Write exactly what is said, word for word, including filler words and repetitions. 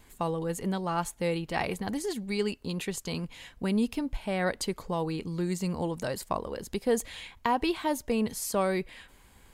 followers in the last thirty days. Now, this is really interesting when you compare it to Chloe losing all of those followers, because Abby has been so